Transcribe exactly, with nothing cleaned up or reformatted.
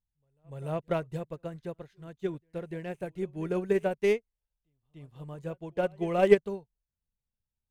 मला प्राध्यापकांच्या प्रश्नाचे उत्तर देण्यासाठी बोलवले जाते तेव्हा माझ्या पोटात गोळा येतो.